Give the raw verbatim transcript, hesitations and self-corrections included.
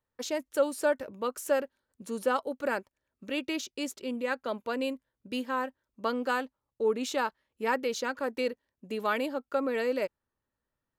अठराशें चौसठ बक्सर झुजा उपरांत ब्रिटीश ईस्ट इंडिया कंपनीन बिहार, बंगाल, ओडिशा ह्या देशांखातीर दिवाणी हक्क मेळयले.